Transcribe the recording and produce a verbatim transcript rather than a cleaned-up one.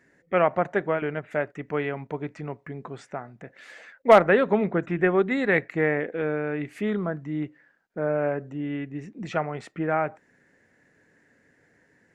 Però a parte quello, in effetti, poi è un pochettino più incostante. Guarda, io comunque ti devo dire che eh, i film di, eh, di- di- diciamo, ispirati